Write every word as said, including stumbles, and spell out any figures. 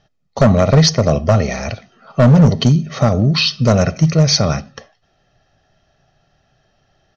Com la resta del balear, el menorquí fa ús de l'article salat.